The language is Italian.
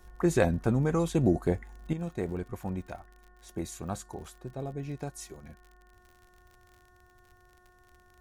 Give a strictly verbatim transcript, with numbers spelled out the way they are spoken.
presenta numerose buche di notevole profondità, spesso nascoste dalla vegetazione.